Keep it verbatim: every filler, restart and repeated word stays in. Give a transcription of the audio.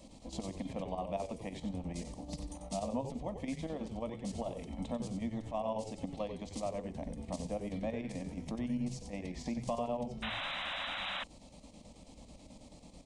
so it can fit a lot of applications and vehicles. Uh, the most important feature is what it can play. In terms of music files, it can play just about everything, from W M A to M P threes, A A C files.